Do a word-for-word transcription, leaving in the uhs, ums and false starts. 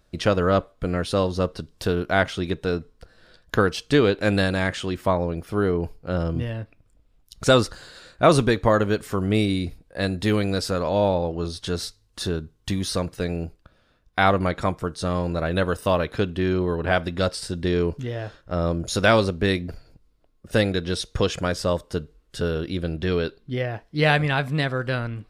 each other up and ourselves up to, to actually get the courage to do it, and then actually following through. Um, yeah. Because that was, that was a big part of it for me, and doing this at all was just to do something out of my comfort zone that I never thought I could do or would have the guts to do. Yeah. Um, so that was a big thing to just push myself to, to even do it. Yeah. Yeah. I mean, I've never done